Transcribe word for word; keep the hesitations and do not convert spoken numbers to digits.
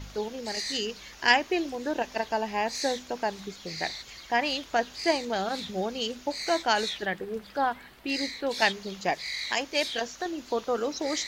ధోని మనకి ఐపీఎల్ ముందు రకరకాల హెయిర్ స్టైల్స్‌తో కనిపిస్తుంటాడు. కానీ ఫస్ట్ టైమ్ ధోని హుక్కా కాలుస్తున్నట్టు, హుక్కా పీలుస్తూ కనిపించాడు. అయితే ప్రస్తుతం ఈ ఫోటోలో సోషల్